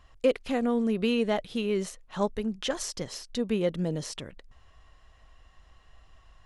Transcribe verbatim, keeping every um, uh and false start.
It can only be that he is helping justice to be administered.